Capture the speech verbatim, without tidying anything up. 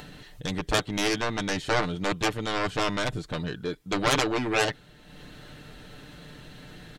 and Kentucky needed him, and they showed him. It's no different than O'Shawn Mathis come here. The, the way that we react